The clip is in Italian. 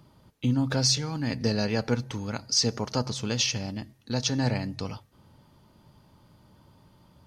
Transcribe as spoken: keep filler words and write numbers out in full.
In occasione della riapertura si è portata sulle scene la Cenerentola.